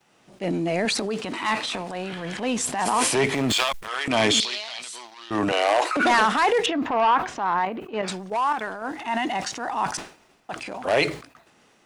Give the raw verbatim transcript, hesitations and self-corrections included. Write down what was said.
in there so we can actually release that oxygen. Thickens up very nicely, kind of a roux now. Now, hydrogen peroxide is water and an extra oxygen molecule. Right.